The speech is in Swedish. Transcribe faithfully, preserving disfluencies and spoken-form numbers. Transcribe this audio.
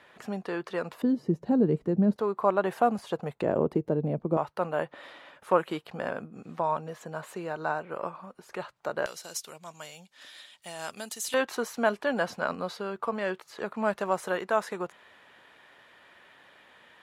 liksom inte ut rent fysiskt heller riktigt. Men jag stod och kollade i fönstret mycket och tittade ner på gatan där folk gick med barn i sina selar och skrattade och så här stora mammagäng. Eh, men till slut så smälte den där snön och så kom jag ut. Jag kommer ihåg att jag var sådär, idag ska jag gå.